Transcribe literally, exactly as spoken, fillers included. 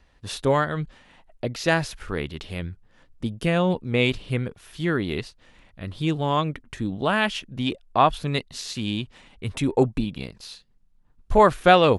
The storm exasperated him. The gale made him furious, and he longed to lash the obstinate sea into obedience. "Poor fellow!"